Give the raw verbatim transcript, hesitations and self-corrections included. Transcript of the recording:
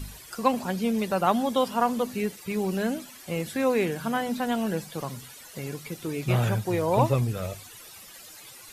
그건 관심입니다. 나무도 사람도 비, 비우는 예, 수요일 하나님 찬양 레스토랑 네, 이렇게 또 얘기해 아, 주셨고요. 감사합니다.